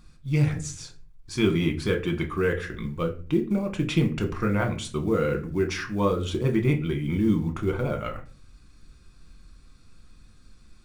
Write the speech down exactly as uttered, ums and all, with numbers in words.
Yes, Sylvie accepted the correction, but did not attempt to pronounce the word, which was evidently new to her.